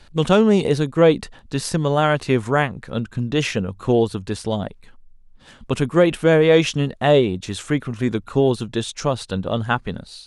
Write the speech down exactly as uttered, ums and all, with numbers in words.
Not only is a great dissimilarity of rank and condition a cause of dislike, but a great variation in age is frequently the cause of distrust and unhappiness.